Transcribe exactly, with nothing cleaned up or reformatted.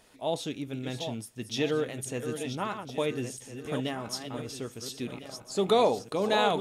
also even mentions the jitter and says it's not quite as pronounced on the Surface Studios. So go, go now.